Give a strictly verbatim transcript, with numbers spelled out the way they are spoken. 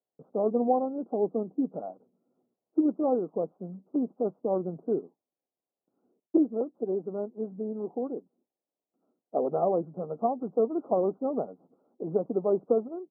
star then one on your telephone keypad. To withdraw your question, please press star then two. Please note today's event is being recorded. I would now like to turn the conference over to Carlos Gomez, Executive Vice President,